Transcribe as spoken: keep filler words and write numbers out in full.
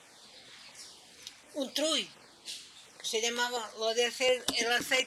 un trull que se llamaba, lo de hacer el aceite.